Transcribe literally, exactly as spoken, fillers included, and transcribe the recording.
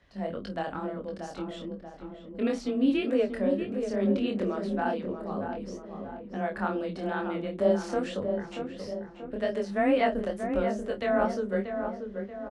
entitled to that honorable distinction, it must immediately occur that these are indeed the most valuable qualities, and are commonly denominated as social virtues, but that this very epithet supposes that there are also virtues